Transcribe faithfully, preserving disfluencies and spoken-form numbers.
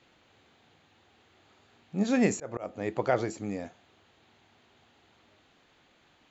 не женись обратно и покажись мне